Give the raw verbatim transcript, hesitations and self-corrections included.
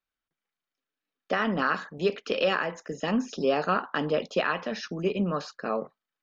Danach wirkte er als Gesangslehrer an der Theaterschule in Moskau.